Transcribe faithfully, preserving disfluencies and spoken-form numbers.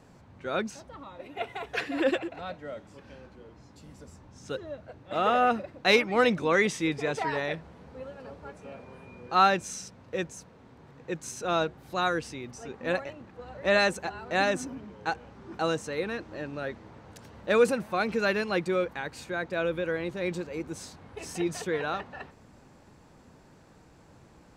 Drugs? That's a hobby. Not drugs. What kind of drugs? Jesus. So, uh, I ate morning glory seeds yesterday. We live in a What's that, uh, it's it's it's uh flower seeds. Like it, it, it has it has uh, L S A in it, and like it wasn't fun because I didn't like do an extract out of it or anything. I just ate the seeds straight up.